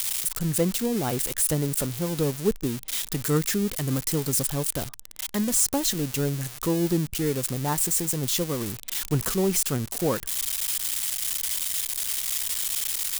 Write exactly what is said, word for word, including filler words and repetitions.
conventual life extending from Hilda of Whitby to Gertrude and the Matildas of Helfta, and especially during that golden period of monasticism and chivalry when cloister and court